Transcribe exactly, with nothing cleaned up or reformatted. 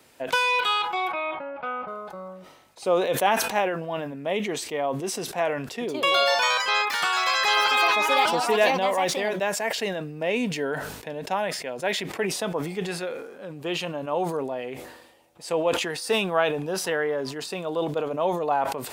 So if that's pattern one in the major scale, this is pattern two. two. So see that, so note, see that right note right there? That's actually in the major pentatonic scale. It's actually pretty simple. If you could just uh, envision an overlay. So what you're seeing right in this area is you're seeing a little bit of an overlap of